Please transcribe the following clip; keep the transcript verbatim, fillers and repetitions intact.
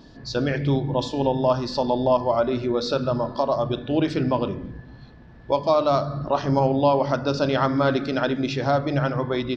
سمعت رسول الله صلى الله عليه وسلم قرأ بالطور في المغرب. وقال رحمه الله: وحدثني عن مالك عن ابن شهاب عن عبيد